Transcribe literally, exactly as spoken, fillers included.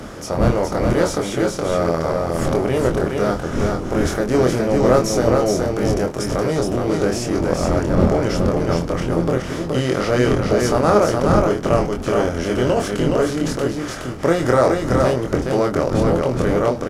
Национального конгресса, все это в то время, когда, когда происходила инаугурация нового президента страны Лулы да Силва. Я напомню, что там прошли выборы, и Жаир Болсонaro, и Трамп-Жириновский, бразильский, проиграл, проиграл, не предполагалось, но он проиграл.